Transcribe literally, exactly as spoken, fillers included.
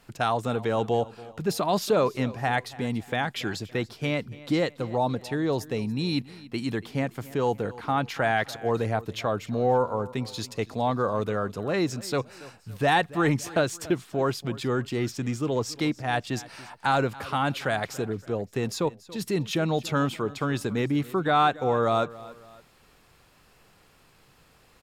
towels not available. But this also impacts manufacturers. If they can't get the raw materials they need, they either can't fulfill their contracts, or they have to charge more, or things just take longer, or there are delays. And so that brings us to force majeure, Jason, these little escape hatches out of contracts that are built in. So just in general terms for attorneys that maybe forgot or uh,